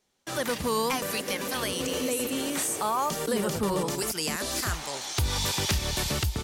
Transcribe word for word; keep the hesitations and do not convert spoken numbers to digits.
Liverpool, everything for ladies. Ladies of Liverpool with Leanne Campbell.